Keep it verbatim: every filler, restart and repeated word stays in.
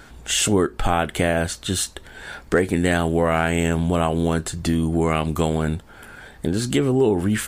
short podcast, just breaking down where I am, what I want to do, where I'm going, and just give a little refresh